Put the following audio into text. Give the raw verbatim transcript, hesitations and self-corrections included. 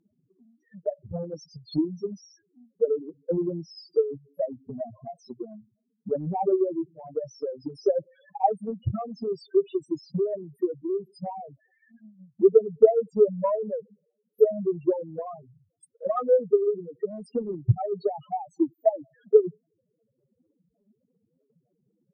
that promise to Jesus, that it will always stir faith in our hearts again. No matter where we find ourselves. And so, as we come to the scriptures this morning for a brief time, we're going to go to a moment found in John one. And I'm really believing that God's going to encourage our hearts with faith.